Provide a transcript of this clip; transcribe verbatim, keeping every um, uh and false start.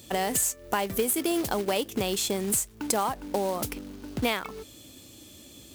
us by visiting awake nations dot org. Now,